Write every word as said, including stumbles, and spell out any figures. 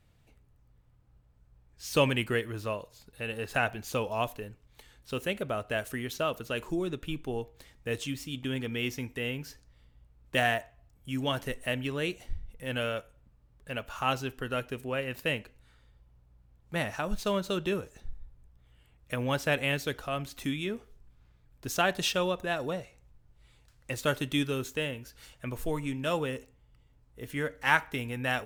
so many great results, and it's happened so often. So think about that for yourself. It's like, who are the people that you see doing amazing things that you want to emulate in a in a positive, productive way, and think, man, how would so-and-so do it? And once that answer comes to you, decide to show up that way and start to do those things. And before you know it, if you're acting in that